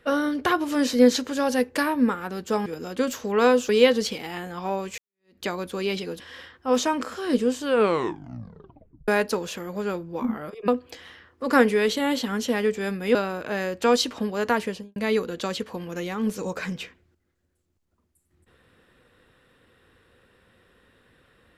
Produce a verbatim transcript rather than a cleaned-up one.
嗯，大部分时间是不知道在干嘛的状态了，就除了作业之前，然后去交个作业、写个，然后上课也就是在走神儿或者玩儿。我感觉现在想起来就觉得没有呃朝气蓬勃的大学生应该有的朝气蓬勃的样子，我感觉。